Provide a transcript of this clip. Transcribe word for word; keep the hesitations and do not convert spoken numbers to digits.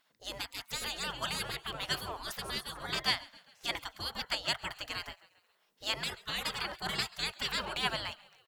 இந்த கச்சேரியில் ஒலியமைப்பு மிகவும் மோசமாக உள்ளது. எனக்கு கோபத்தை ஏற்படுத்துகிறது. என்னால் பாடகரின் குரலை கேட்கவே முடியவில்லை.